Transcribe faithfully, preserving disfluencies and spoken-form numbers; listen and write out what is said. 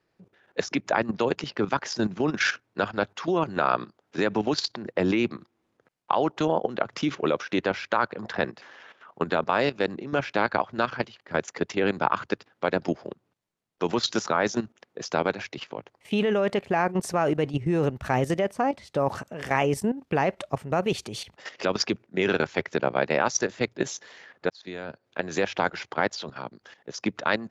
Es gibt einen deutlich gewachsenen Wunsch nach naturnahem, sehr bewussten Erleben. Outdoor- und Aktivurlaub steht da stark im Trend. Und dabei werden immer stärker auch Nachhaltigkeitskriterien beachtet bei der Buchung. Bewusstes Reisen ist dabei das Stichwort. Viele Leute klagen zwar über die höheren Preise derzeit, doch Reisen bleibt offenbar wichtig. Ich glaube, es gibt mehrere Effekte dabei. Der erste Effekt ist, dass wir eine sehr starke Spreizung haben. Es gibt einen